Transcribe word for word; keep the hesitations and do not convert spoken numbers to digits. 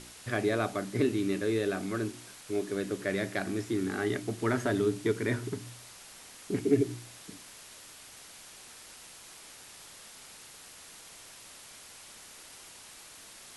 dejaría la parte del dinero y del amor, como que me tocaría quedarme sin nada, ya con pura salud, yo creo.